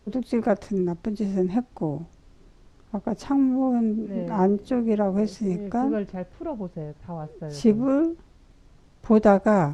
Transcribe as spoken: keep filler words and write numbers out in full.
도둑질 같은 나쁜 짓은 했고, 아까 창문 네. 안쪽이라고 했으니까 네, 그걸 잘 풀어보세요. 다 왔어요. 집을 보다가